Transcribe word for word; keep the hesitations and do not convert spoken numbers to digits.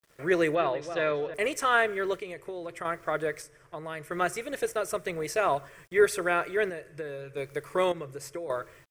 really well. Really well. So anytime you're looking at cool electronic projects online from us, even if it's not something we sell, you're surround you're in the, the, the, the Chrome of the store.